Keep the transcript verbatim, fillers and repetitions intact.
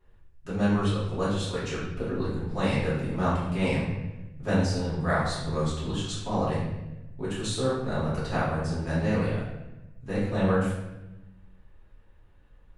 The members of the legislature bitterly complained of the amount of game, venison and grouse of the most delicious quality, which was served them at the taverns in Vandalia. They clamored